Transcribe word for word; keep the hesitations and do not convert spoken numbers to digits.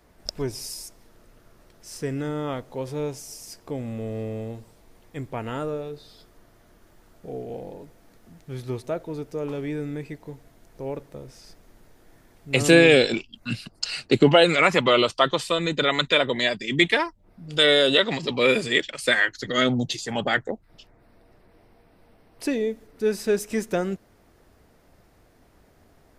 Pues cena cosas como empanadas o pues los tacos de toda la vida en México, tortas, nada más. Este, disculpa la ignorancia, pero los tacos son literalmente la comida típica de allá, como se puede decir. O sea, se come muchísimo taco. Sí, es, es que están